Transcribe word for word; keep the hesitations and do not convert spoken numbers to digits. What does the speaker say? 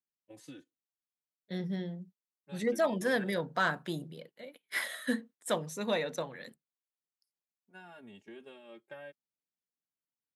同事。嗯哼，我觉得这种真的没有办法避免哎、欸，总是会有这种人。那你觉得该